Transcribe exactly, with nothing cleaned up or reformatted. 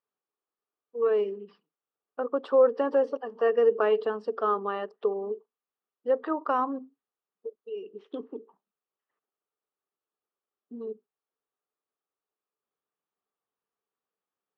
वही। और कुछ छोड़ते हैं तो ऐसा लगता है अगर बाई चांस से काम आया तो, जबकि वो काम हम्म,